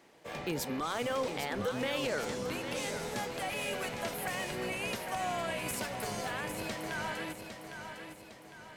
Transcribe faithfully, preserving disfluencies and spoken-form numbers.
is Mino and the Mayor. Begin the day with a friendly voice.